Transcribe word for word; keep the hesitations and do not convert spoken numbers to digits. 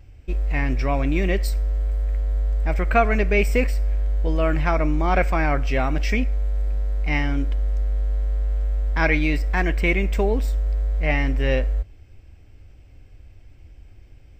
and drawing units. After covering the basics, we'll learn how to modify our geometry and how to use annotating tools and uh,